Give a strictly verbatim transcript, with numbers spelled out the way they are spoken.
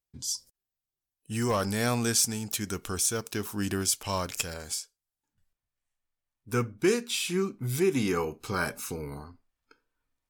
You are now listening to the Perceptive Readers Podcast. The BitChute video platform